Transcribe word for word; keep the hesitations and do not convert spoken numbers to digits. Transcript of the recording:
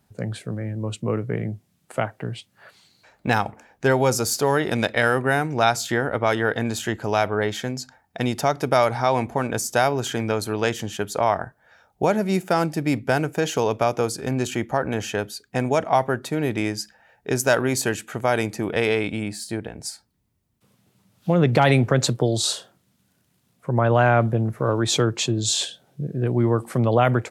things for me and most motivating factors. Now, there was a story in the Aerogram last year about your industry collaborations, and you talked about how important establishing those relationships are. What have you found to be beneficial about those industry partnerships, and what opportunities is that research providing to A A E students? One of the guiding principles for my lab and for our research is that we work from the laboratory